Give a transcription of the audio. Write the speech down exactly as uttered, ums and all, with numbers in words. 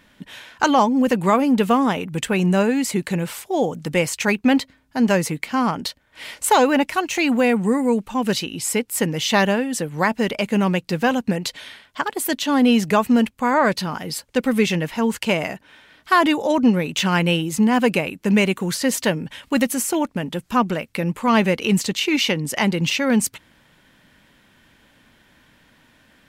along with a growing divide between those who can afford the best treatment and those who can't. So, in a country where rural poverty sits in the shadows of rapid economic development, how does the Chinese government prioritise the provision of healthcare? How do ordinary Chinese navigate the medical system with its assortment of public and private institutions and insurance?